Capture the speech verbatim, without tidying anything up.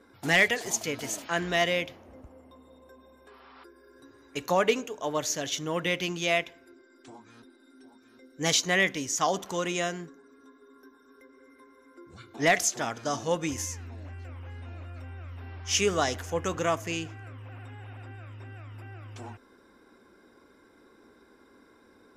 Marital status unmarried. According to our search, no dating yet. Nationality South Korean. Let's start the hobbies. She like photography.